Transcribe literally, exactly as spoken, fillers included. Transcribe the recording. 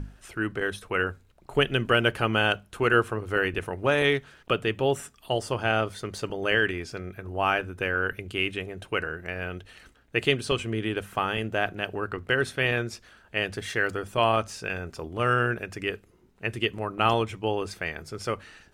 through Bear's Twitter. Quentin and Brenda come at Twitter from a very different way, but they both also have some similarities in, in why that they're engaging in Twitter. And they came to social media to find that network of Bears fans and to share their thoughts and to learn and to get and to get more knowledgeable as fans. And so